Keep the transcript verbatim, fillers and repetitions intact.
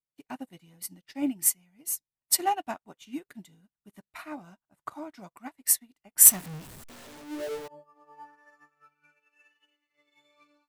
the other videos in the training series to learn about what you can do with the power of CorelDRAW Graphics Suite X seven.